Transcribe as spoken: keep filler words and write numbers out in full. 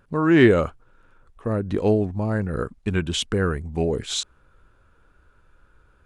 Maria!" cried the old miner in a despairing voice.